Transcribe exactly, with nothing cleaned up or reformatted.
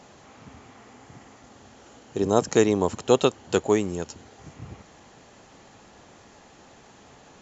ренат каримов кто то такой нет